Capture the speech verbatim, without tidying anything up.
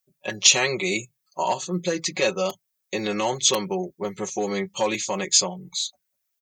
and changi are often played together in an ensemble when performing polyphonic songs.